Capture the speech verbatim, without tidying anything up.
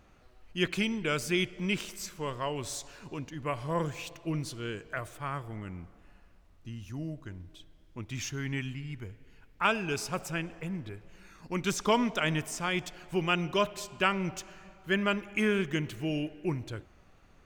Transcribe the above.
Ihr Kinder seht nichts voraus und überhorcht unsere Erfahrungen. Die Jugend und die schöne Liebe, alles hat sein Ende. Und es kommt eine Zeit, wo man Gott dankt, wenn man irgendwo untergeht.